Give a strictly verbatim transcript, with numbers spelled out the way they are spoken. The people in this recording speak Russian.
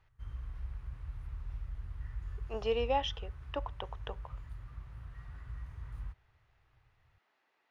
деревяшки тук тук тук